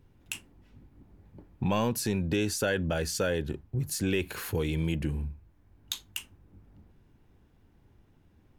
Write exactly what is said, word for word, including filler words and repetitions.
Mountain dey side by side with lake for e middle.